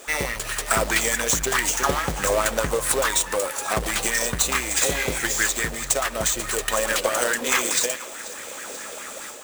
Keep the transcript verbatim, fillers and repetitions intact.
I be in the streets, no I never flex, but I be getting cheese. Freak bitch gave me top, now she complaining about her knees.